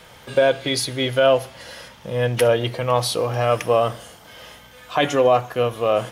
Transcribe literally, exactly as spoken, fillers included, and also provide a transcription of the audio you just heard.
bad P C V valve, and uh, you can also have uh, hydrolock of uh,